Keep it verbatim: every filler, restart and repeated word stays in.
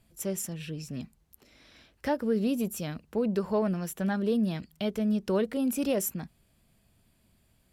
процесса жизни. Как вы видите, путь духовного становления — это не только интересно,